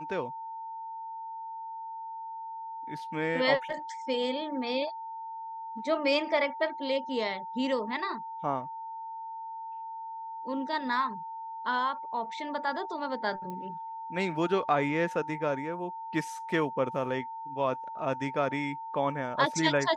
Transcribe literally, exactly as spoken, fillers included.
जानते हो? इसमें ऑप्शन। ट्वेल्थ फेल में जो मेन कैरेक्टर प्ले किया है, हीरो है ना, हाँ। उनका नाम आप ऑप्शन बता दो तो मैं बता दूंगी। नहीं, वो जो आई ए एस अधिकारी है वो किसके ऊपर था, लाइक वो अध- अधिकारी कौन है असली अच्छा अच्छा लाइफ।